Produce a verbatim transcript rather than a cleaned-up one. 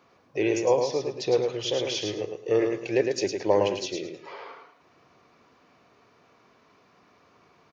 There is also the term conjunction in ecliptic longitude.